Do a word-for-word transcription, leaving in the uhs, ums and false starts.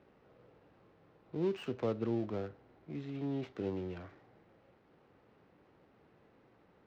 Лучше, подруга, извинись про меня.